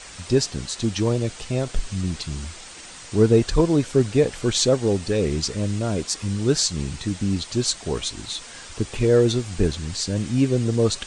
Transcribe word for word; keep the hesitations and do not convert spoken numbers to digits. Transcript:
distance to join a camp meeting, where they totally forget for several days and nights in listening to these discourses the cares of business and even the most